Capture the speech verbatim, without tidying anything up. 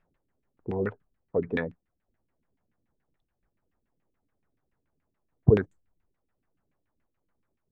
por- porque pues